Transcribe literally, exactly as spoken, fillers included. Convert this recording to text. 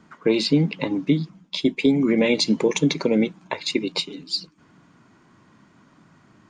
Grazing and beekeeping remain important economic activities.